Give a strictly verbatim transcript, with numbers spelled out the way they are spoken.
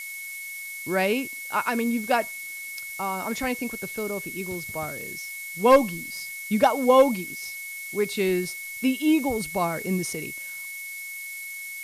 right? I, I mean, you've got, uh, I'm trying to think what the Philadelphia Eagles bar is. Wogie's. You got Wogie's, which is the Eagles bar in the city.